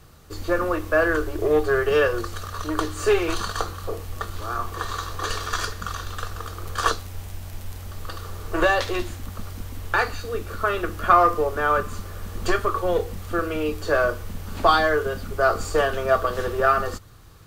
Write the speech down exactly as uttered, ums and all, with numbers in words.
It's generally better the older it is. You can see, wow, that it's actually kind of powerful. Now it's difficult for me to fire this without standing up, I'm going to be honest.